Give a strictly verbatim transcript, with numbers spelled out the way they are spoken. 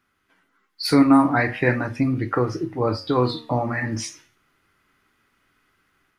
So now I fear nothing because it was those omens.